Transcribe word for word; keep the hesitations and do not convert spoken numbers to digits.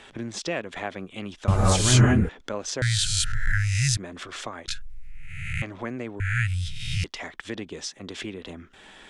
but instead of having any thought of surrendering, Belisarius prepared his men for fight. And when they were ready, he attacked Vitiges and defeated him.